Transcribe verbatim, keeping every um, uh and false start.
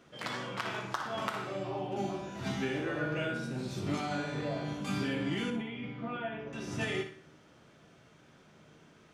Bitterness and strife, then you need Christ to save.